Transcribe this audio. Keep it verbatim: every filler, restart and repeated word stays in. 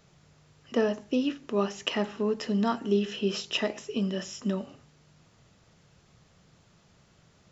the thief was careful to not leave his tracks in the snow